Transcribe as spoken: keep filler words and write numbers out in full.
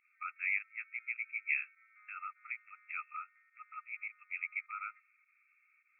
pada yang dimilikinya. Dalam berikut Jawa, beton ini memiliki barat